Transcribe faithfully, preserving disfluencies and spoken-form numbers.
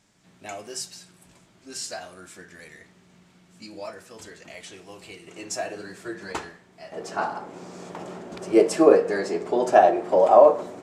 Now this this style of refrigerator, the water filter is actually located inside of the refrigerator at the top. To get to it, there's a pull tab you pull out,